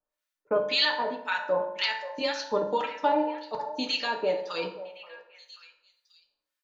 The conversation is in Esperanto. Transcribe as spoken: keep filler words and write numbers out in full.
Propila adipato reakcias kun fortaj oksidigagentoj.